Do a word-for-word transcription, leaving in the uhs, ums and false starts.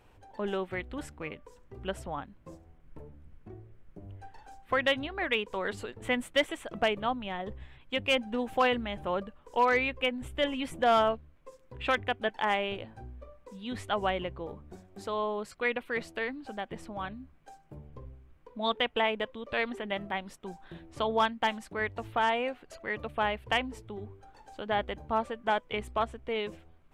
all over two squared plus one. For the numerator, so since this is a binomial, you can do FOIL method, or you can still use the shortcut that I used a while ago. So square the first term, so that is one. Multiply the two terms and then times two. So one times square root of five, square root of five times two. So that it posit that is positive